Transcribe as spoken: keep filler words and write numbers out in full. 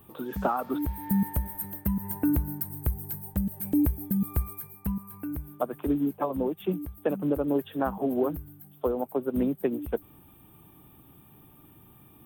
outros estados. Mas aquele, aquela noite, na primeira noite na rua, foi uma coisa bem intensa.